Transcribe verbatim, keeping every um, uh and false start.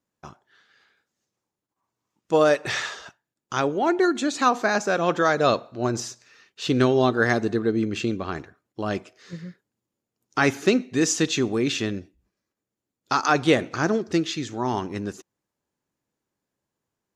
But I wonder just how fast that all dried up once she no longer had the W W E machine behind her. Like, mm-hmm. I think this situation, uh, again, I don't think she's wrong in the th-